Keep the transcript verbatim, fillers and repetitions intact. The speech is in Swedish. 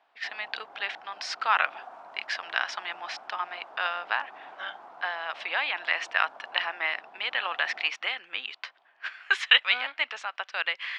liksom inte upplevt någon skarv liksom där som jag måste ta mig över. Mm. Uh, för jag igen läste att det här med medelålderskris, det är en myt. Så det var mm. jätteintressant att höra dig